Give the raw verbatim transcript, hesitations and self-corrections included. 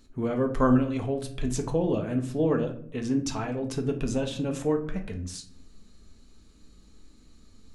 Whoever permanently holds Pensacola and Florida is entitled to the possession of Fort Pickens.